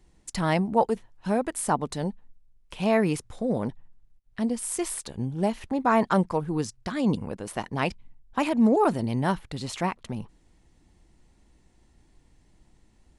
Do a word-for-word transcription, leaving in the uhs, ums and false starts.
This time, what with Herbert Subaltern, Carey's pawn, and a cistern left me by an uncle who was dining with us that night, I had more than enough to distract me.